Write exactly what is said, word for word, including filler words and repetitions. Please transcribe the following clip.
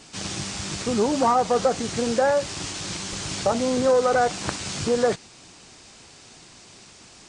sulh muhafaza fikrinde samimi olarak birleştirmek